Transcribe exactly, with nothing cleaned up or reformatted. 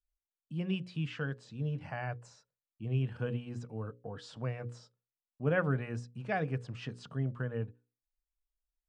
you need t-shirts, you need hats, you need hoodies or or swants, whatever it is. You got to get some shit screen printed.